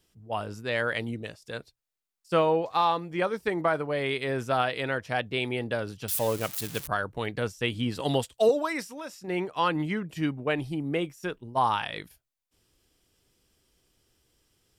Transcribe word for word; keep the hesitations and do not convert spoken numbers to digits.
was there and you missed it. So um, the other thing, by the way, is uh, in our chat, Damien does, just following up to the prior point, does say he's almost always listening on YouTube when he makes it live.